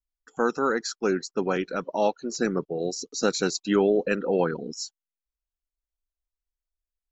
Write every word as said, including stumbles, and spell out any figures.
further excludes the weight of all consumables such as fuel and oils.